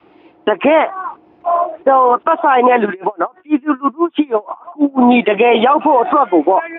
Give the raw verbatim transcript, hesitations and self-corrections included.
တကယ်တော့သက်ဆိုင်တဲ့လူတွေပေါ့နော်ပြည်သူလူထုရှိကိုအကူအညီတကယ်ရောက်ဖို့အတွက်ကိုပေါ့